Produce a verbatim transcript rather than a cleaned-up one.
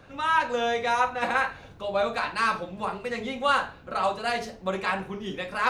มากเลยครับนะฮะก็ไว้โอกาสหน้าผมหวังเป็นอย่างยิ่งว่าเราจะได้บริการคุณอีกนะครับ